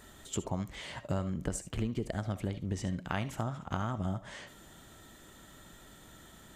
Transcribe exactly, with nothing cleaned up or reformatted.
zu kommen. Ähm, das klingt jetzt erstmal vielleicht ein bisschen einfach, aber